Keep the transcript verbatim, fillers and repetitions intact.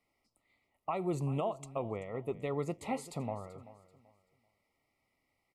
I was not aware that there was a test tomorrow.